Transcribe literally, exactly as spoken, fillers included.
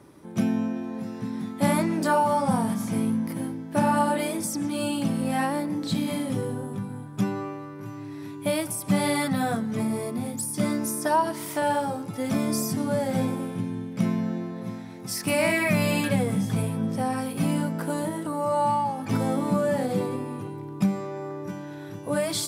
And all I think about is me and you. It's been a minute since I felt this way. Scary to think that you could walk away. Wish